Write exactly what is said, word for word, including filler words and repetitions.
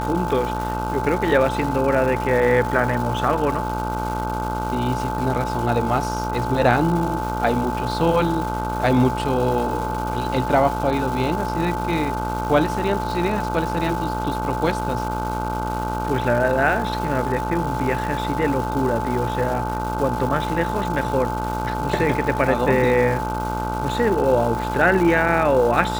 juntos. Yo creo que ya va siendo hora de que planeemos algo, ¿no? Sí, sí, tienes razón. Además, es verano, hay mucho sol, hay mucho... El, el trabajo ha ido bien, así de que... ¿Cuáles serían tus ideas? ¿Cuáles serían tus, tus propuestas? Pues la verdad es que me apetece un viaje así de locura, tío. O sea, cuanto más lejos, mejor. No sé, ¿qué te parece? No sé, o Australia, o Asia...